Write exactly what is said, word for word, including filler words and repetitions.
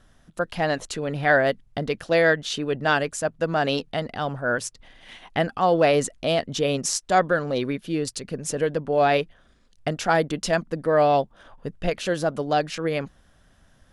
for Kenneth to inherit and declared she would not accept the money in Elmhurst. And always Aunt Jane stubbornly refused to consider the boy and tried to tempt the girl with pictures of the luxury and